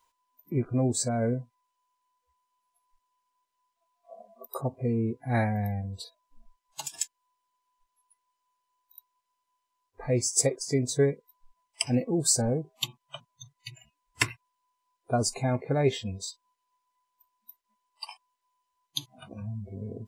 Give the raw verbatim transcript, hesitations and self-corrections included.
you can also copy and paste text into it, and it also does calculations.